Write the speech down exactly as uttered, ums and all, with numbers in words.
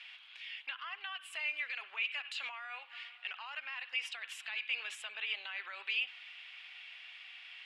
Now, I'm not saying you're going to wake up tomorrow and automatically start Skyping with somebody in Nairobi.